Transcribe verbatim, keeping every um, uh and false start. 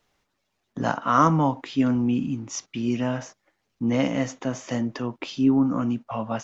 La amo, kiun mi inspiras, ne estas sento, kiun oni povas